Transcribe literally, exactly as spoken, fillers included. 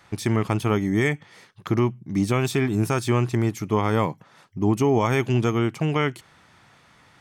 방침을 관철하기 위해 그룹 미전실 인사지원팀이 주도하여 노조 와해 공작을 총괄